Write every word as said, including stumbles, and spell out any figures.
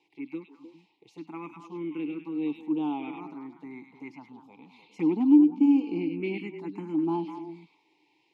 escrito, este trabajo es un retrato de Julia Navarro a través de, de esas mujeres. Seguramente eh, me he retratado más